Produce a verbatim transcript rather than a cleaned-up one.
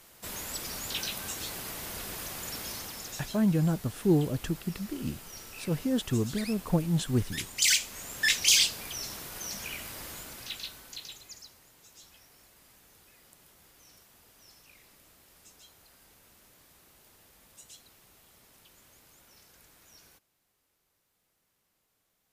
I find you're not the fool I took you to be, so here's to a better acquaintance with you.